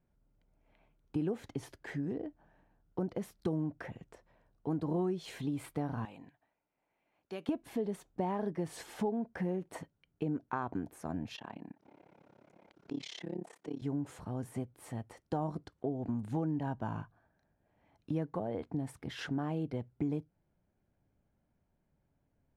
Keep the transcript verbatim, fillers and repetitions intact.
Die Luft ist kühl und es dunkelt und ruhig fließt der Rhein. Der Gipfel des Berges funkelt im Abendsonnenschein. Die schönste Jungfrau sitzet dort oben wunderbar. Ihr goldnes Geschmeide blitzt